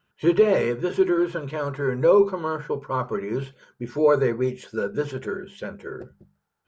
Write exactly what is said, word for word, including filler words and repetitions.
Today, visitors encounter no commercial properties before they reach the Visitors Center.